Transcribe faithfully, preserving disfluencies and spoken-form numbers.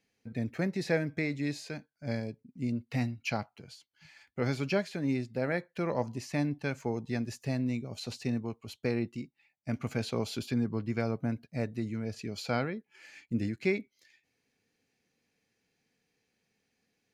then twenty-seven pages uh, in ten chapters. Professor Jackson is director of the Center for the Understanding of Sustainable Prosperity and professor of sustainable development at the University of Surrey in the U K.